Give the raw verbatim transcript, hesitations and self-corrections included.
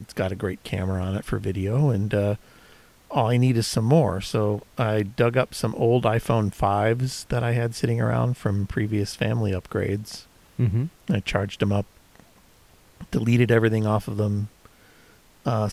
it's got a great camera on it for video, and uh, all I need is some more. So I dug up some old iPhone fives that I had sitting around from previous family upgrades. Mm-hmm. I charged them up, deleted everything off of them, uh,